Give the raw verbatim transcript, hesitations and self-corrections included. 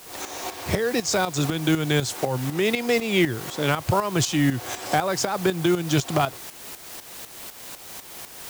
Heritage Sounds has been doing this for many, many years. And I promise you, Alex, I've been doing just about